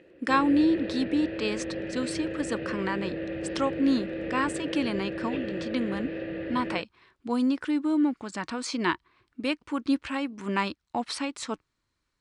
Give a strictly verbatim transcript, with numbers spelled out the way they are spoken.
गावनि गिबि टेस्ट जौसे फोजोबखांनानै स्ट्र'कनि गासै गेलेनायखौ दिन्थिदोंमोन, नाथाय बयनिख्रुइबो मुंख'जाथावसिना बेकफुटनिफ्राय बुनाय अफसाइड शट।